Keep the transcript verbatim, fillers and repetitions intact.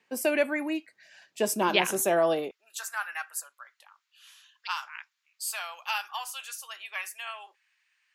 episode every week, just not yeah. necessarily, just not an episode breakdown. Exactly. Um, so, um, also just to let you guys know,